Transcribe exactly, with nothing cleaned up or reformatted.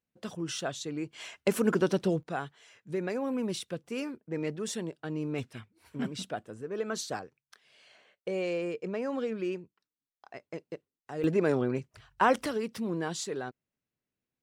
את החולשה שלי, איפה נקודות התורפה, והם היו אומרים לי משפטים, והם ידעו שאני מתה עם המשפט הזה, ולמשל, הם היו אומרים לי, הילדים היו אומרים לי, אל תראי תמונה שלה,